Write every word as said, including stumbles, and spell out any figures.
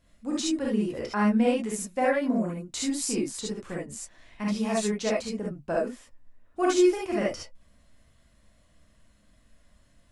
Would you believe it? I made this very morning two suits to the prince, and he has rejected them both. What do you think of it?